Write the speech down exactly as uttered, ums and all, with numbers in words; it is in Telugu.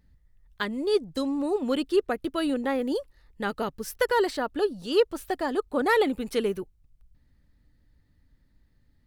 అన్నీ దుమ్ము, మురికి పట్టిపోయి ఉన్నాయని నాకు ఆ పుస్తకాల షాపులో ఏ పుస్తకాలు కొనాలనిపించలేదు.